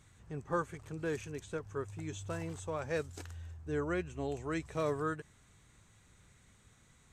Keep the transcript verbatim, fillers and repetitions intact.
in perfect condition except for a few stains, so I had the originals recovered.